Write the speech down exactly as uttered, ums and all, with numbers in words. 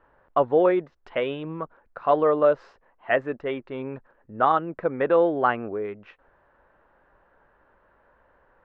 Avoid tame, colorless, hesitating, non-committal language.